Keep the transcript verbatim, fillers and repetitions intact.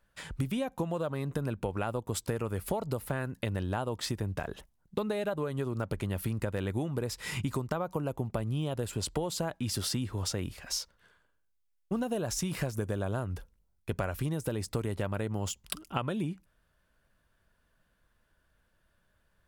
Vivía cómodamente en el poblado costero de Fort Dauphin en el lado occidental, donde era dueño de una pequeña finca de legumbres y contaba con la compañía de su esposa y sus hijos e hijas. Una de las hijas de Delalande, que para fines de la historia llamaremos Amélie,